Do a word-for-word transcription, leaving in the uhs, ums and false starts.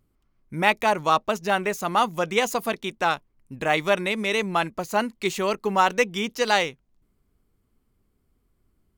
ਮੈਂ ਘਰ ਵਾਪਸ ਜਾਂਦੇ ਸਮਾਂ ਵਧੀਆ ਸਫ਼ਰ ਕੀਤਾ। ਡਰਾਈਵਰ ਨੇ ਮੇਰੇ ਮਨਪਸੰਦ ਕਿਸ਼ੋਰ ਕੁਮਾਰ ਦੇ ਗੀਤ ਚਲਾਏ।